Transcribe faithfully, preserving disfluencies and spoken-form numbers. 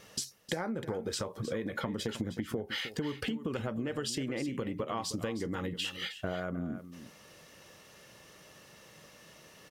Dan that brought this up in a conversation we had before. There were people that have never seen anybody but Arsene Wenger manage um,